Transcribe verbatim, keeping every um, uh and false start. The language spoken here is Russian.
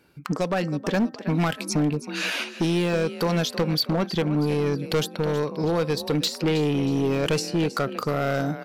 глобальный тренд в маркетинге. И то, на что мы смотрим, и то, что ловит в том числе и Россия как